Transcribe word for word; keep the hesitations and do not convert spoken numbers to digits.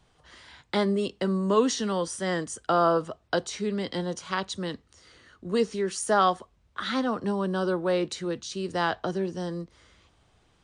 and the emotional sense of attunement and attachment with yourself. I don't know another way to achieve that other than